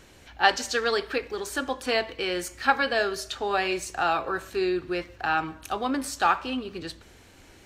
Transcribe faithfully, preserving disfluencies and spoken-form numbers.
Uh, just a really quick little simple tip is cover those toys uh, or food with um, a woman's stocking. You can just